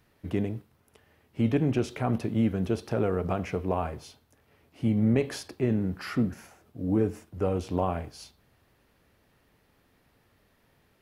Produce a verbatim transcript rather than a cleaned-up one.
beginning, he didn't just come to Eve and just tell her a bunch of lies. He mixed in truth with those lies.